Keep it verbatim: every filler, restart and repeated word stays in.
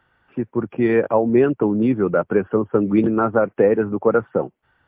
porque aumenta o nível da pressão sanguínea nas artérias do coração.